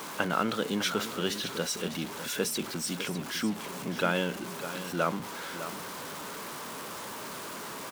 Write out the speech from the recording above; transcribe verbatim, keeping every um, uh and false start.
Eine andere Inschrift berichtet, dass er die befestigte Siedlung Chuk Ngaylam